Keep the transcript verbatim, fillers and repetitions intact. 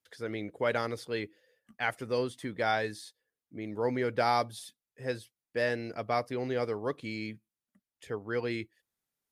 Because, I mean, quite honestly, after those two guys, I mean, Romeo Doubs has been about the only other rookie to really